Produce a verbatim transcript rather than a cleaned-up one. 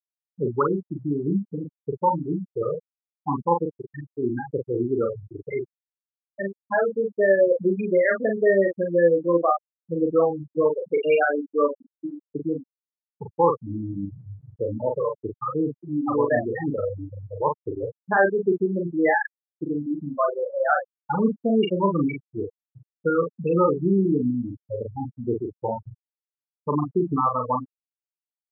a way to do research, perform research on topics potentially matter for either of the case. And how did the, were you there when the, when the robot, when the drone drove, the A I drove to do? Of course, the, the model of the target, I was at the end of the work to it. How did the humans react to the meeting by the A I? I would say it was a mixture. So they were really amazed by the constant response. Someone took another one.